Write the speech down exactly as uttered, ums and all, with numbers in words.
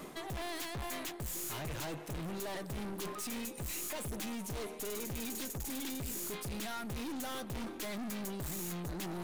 हाय हाय तू लै दी गुच्ची कसदी जे तेरी जुत्ती कुचियां दी ला दूं तैनू